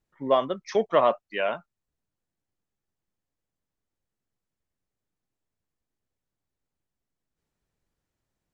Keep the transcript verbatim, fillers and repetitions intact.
kullandım. Çok rahattı ya.